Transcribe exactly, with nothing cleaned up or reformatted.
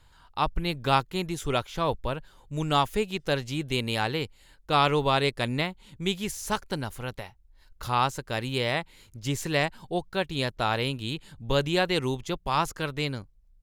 अपने गाह्कें दी सुरक्षा उप्पर मुनाफे गी तरजीह् देने आह्‌ले कारोबारें कन्नै मिगी सख्त नफरत ऐ, खास करियै जिसलै ओह् घटिया तारें गी बधिया दे रूप च पास करदे न।